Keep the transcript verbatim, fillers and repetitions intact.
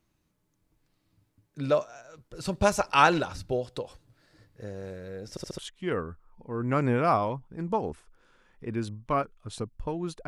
som passar alla sporter. Uh, so obscure or none at all in both. It is but a supposed